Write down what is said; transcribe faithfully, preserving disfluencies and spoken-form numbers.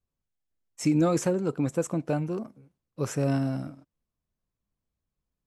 Sí, no, ¿sabes lo que me estás contando? O sea,